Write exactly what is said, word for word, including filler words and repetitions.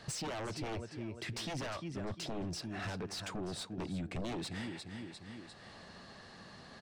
speciality to tease out routines, habits, tools that you can use.